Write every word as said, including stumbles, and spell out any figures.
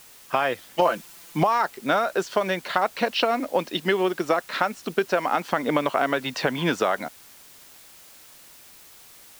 Hi. Moin. Marc, ne, ist von den Cardcatchern und ich, mir wurde gesagt, kannst du bitte am Anfang immer noch einmal die Termine sagen?